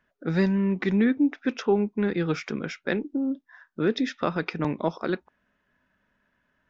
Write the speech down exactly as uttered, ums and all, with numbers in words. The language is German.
Wenn genügend Betrunkene ihre Stimme spenden, wird die Spracherkennung auch alle